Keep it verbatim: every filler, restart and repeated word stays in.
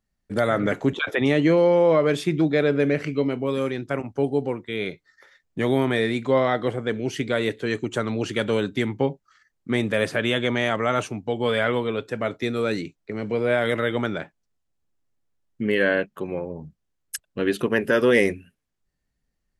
¿Qué tal anda? Escucha, tenía yo, a ver si tú que eres de México me puedes orientar un poco, porque yo como me dedico a cosas de música y estoy escuchando música todo el tiempo, me interesaría que me hablaras un poco de algo que lo esté partiendo de allí. ¿Qué me puedes recomendar? Mira, como me habías comentado, en,